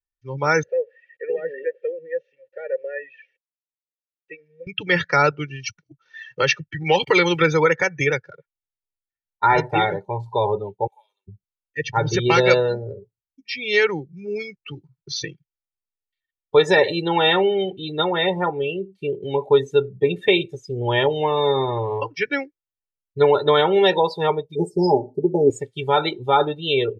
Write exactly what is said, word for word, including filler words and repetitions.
normais, então eu não acho que é tão ruim assim, cara, mas tem muito mercado de, tipo, eu acho que o maior problema do Brasil agora é cadeira, cara. Ai, cadeira. Cara, concordo, concordo. É tipo, a você bira... paga muito dinheiro, muito, assim. Pois é, e não é um, e não é realmente uma coisa bem feita, assim, não é uma... Não, de jeito nenhum. Não, não é um negócio realmente assim, ó, tudo bem, isso aqui vale, vale o dinheiro.